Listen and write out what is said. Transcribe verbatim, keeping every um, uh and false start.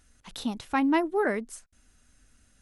I can't find my words.